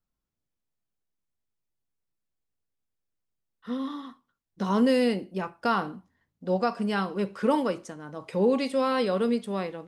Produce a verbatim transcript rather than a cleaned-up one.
헉, 나는 약간 너가 그냥 왜 그런 거 있잖아. 너 겨울이 좋아, 여름이 좋아 이러면